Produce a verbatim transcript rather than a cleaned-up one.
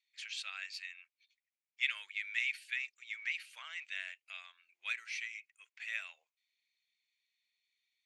exercise in, you know, you may fa- you may find that um, whiter shade of pale